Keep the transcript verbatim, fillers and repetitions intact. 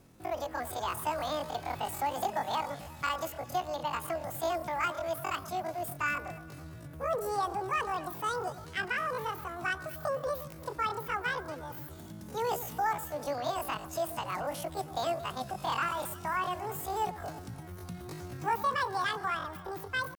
de conciliação entre professores e governo para discutir a liberação do centro administrativo do Estado. No dia do doador de sangue, a valorização do ato simples que pode salvar vidas. E o esforço de um ex-artista gaúcho que tenta recuperar a história do circo. Você vai ver agora os principais